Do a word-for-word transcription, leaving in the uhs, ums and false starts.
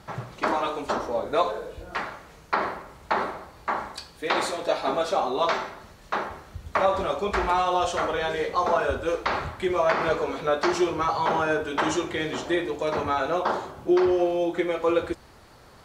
كيما راكم تشوفوا هكذا فينيسيون تاعها ما شاء الله. كنا كنتو مع لا شومبر يعني امايا دو كيما قلنا لكم احنا توجور مع امايا دو توجور كاين جديد وقعدوا معنا وكيما يقول لك